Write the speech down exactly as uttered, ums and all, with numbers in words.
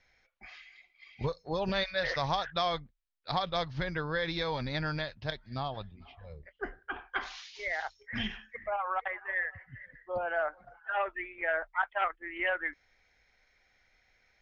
We'll name this the Hot Dog Hot Dog Vendor Radio and Internet Technology Show. Yeah, about right there. But uh, no, the uh, I talked to the other